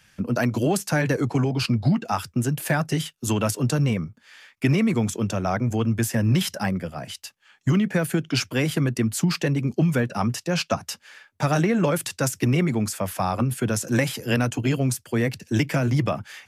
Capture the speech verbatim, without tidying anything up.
Und ein Großteil der ökologischen Gutachten sind fertig, so das Unternehmen. Genehmigungsunterlagen wurden bisher nicht eingereicht. Uniper führt Gespräche mit dem zuständigen Umweltamt der Stadt. Parallel läuft das Genehmigungsverfahren für das Lech-Renaturierungsprojekt Licker-Lieber.